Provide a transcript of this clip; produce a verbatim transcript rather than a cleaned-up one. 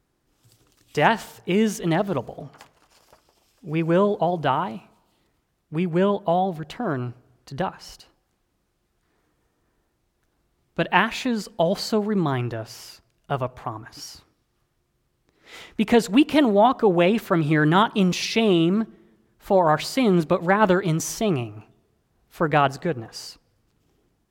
Death is inevitable. We will all die. We will all return to dust. But ashes also remind us of a promise. Because we can walk away from here not in shame for our sins, but rather in singing for God's goodness.